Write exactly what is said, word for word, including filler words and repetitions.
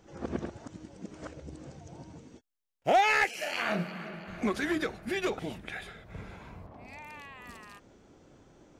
Ну ты видел? Видел? О, блядь.